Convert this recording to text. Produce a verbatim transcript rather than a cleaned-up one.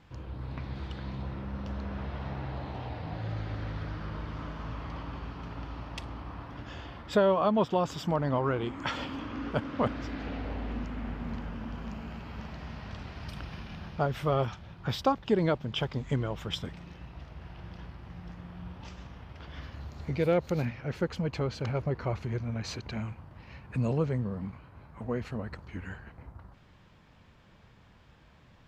So I almost lost this morning already. I've uh, I stopped getting up and checking email first thing. I get up and I, I fix my toast, I have my coffee, and then I sit down in the living room away from my computer.